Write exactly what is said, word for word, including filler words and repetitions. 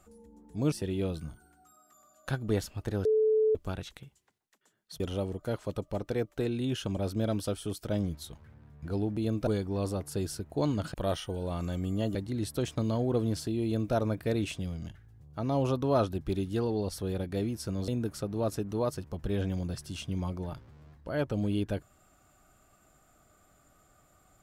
Мы серьезно. Как бы я смотрел с парочкой. Держа в руках фотопортрет Телишем размером со всю страницу. Голубые янтарные глаза Цейсы Коннах, спрашивала она меня, годились точно на уровне с ее янтарно-коричневыми. Она уже дважды переделывала свои роговицы, но индекса двадцать двадцать по-прежнему достичь не могла. Поэтому ей так